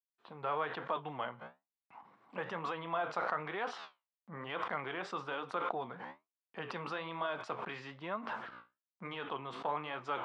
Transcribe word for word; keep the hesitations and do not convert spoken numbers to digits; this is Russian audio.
Давайте подумаем. Этим занимается Конгресс? Нет, Конгресс издает законы. Этим занимается президент? Нет, он исполняет законы.